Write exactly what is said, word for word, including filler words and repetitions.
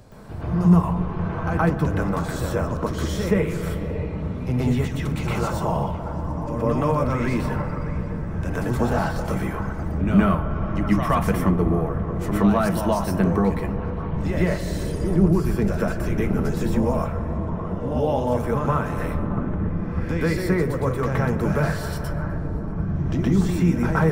No, I took them not to sell, but to save. And yet you kill us all. For no other reason than it was asked of you. No, no. You, you profit from the war, from, from lives lost and broken. Yes, you would think that, ignorant as you are. All off your mind, eh? They say it's what you're kind to best. Do you see the